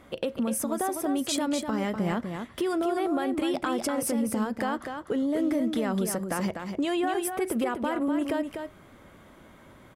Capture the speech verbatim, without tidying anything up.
एक मसौदा समीक्षा में पाया गया कि उन्होंने मंत्री आचार संहिता का उल्लंघन किया हो सकता है। न्यूयॉर्क स्थित व्यापार भूमि का